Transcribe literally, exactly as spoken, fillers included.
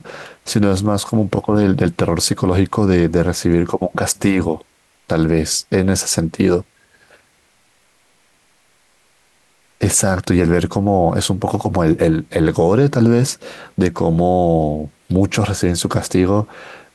sino es más como un poco del, del terror psicológico de, de recibir como un castigo, tal vez, en ese sentido. Exacto, y el ver cómo es un poco como el, el, el gore, tal vez, de cómo muchos reciben su castigo